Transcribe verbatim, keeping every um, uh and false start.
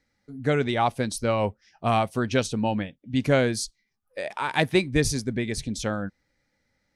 go to the offense, though, uh, for just a moment, because I, I think this is the biggest concern.